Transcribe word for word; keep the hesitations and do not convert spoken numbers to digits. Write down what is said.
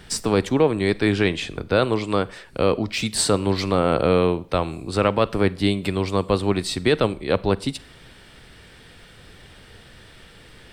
уровню этой женщины, да, нужно э, учиться, нужно э, там зарабатывать деньги, нужно позволить себе там оплатить